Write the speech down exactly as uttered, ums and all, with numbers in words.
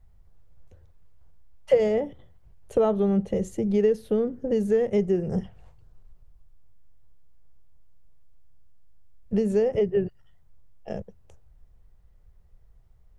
T. Trabzon'un T'si. Giresun, Rize, Edirne. Rize, Edirne. Evet.